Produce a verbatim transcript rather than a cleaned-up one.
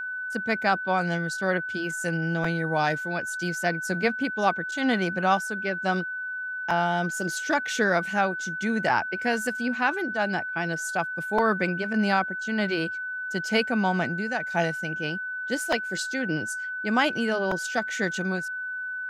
to pick up on the restorative piece and knowing your why from what Steve said. So give people opportunity, but also give them um, some structure of how to do that. Because if you haven't done that kind of stuff before, been given the opportunity to take a moment and do that kind of thinking, just like for students, you might need a little structure to move